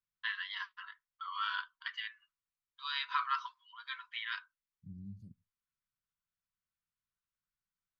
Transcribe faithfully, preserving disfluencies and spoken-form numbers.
หลายๆอย่างนั่นแหละแบบว่าอาจจะเป็นด้วยภาพลักษณ์ของวงและการดนตรีด้วยอืม